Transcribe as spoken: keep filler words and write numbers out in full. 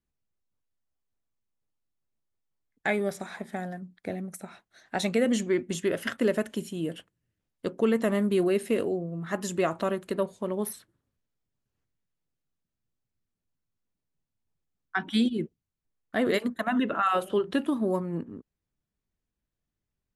ايوه صح فعلا كلامك صح. عشان كده مش بي... مش بيبقى في اختلافات كتير، الكل تمام بيوافق ومحدش بيعترض كده وخلاص. اكيد. ايوه لان كمان بيبقى سلطته هو من...